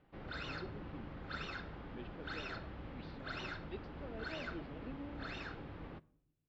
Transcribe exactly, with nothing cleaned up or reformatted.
Mais je préfère la puissance extravagante de Jean Reno.